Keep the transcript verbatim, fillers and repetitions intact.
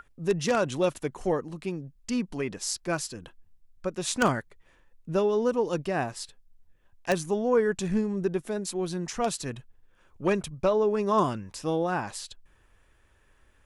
The judge left the court looking deeply disgusted, but the Snark, though a little aghast, as the lawyer to whom the defense was entrusted, went bellowing on to the last.